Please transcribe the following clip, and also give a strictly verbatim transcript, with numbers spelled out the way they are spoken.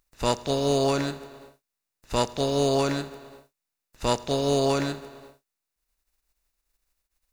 فطول فطول فطول